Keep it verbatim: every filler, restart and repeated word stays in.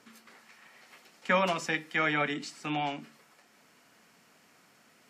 今日の説教より質問。